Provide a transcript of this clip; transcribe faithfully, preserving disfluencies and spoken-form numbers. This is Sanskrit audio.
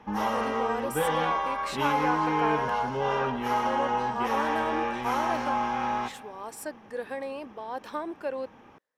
श्वासग्रहणे बाधां करोति।